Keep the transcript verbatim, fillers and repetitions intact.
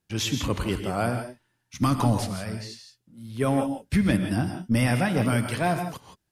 je suis propriétaire, je m'en confesse. Ils n'ont plus maintenant, mais avant, il y avait un grave